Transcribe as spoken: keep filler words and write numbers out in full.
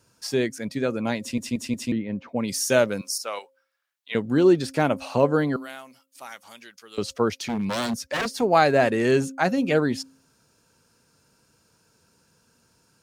six in two thousand nineteen, in twenty-seven. So, you know, really just kind of hovering around five hundred for those first two months. As to why that is, I think every